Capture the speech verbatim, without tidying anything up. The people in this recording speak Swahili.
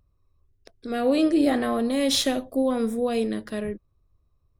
Mawingu yanaonyesha kuwa mvua inakaribia.